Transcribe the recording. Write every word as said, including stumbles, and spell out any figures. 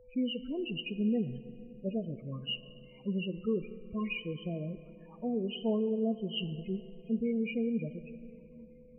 She was apprenticed to the miller, whatever it was, and was a good, bashful fellow, always falling in love with somebody and being ashamed of it.